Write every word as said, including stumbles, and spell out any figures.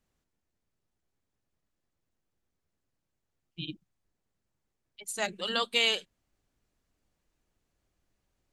Sí, exacto. Lo que